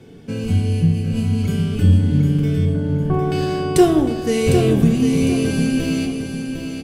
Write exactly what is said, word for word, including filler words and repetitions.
Don't they?